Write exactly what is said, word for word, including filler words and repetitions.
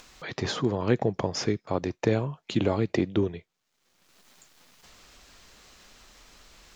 étaient souvent récompensés par des terres qui leur étaient données.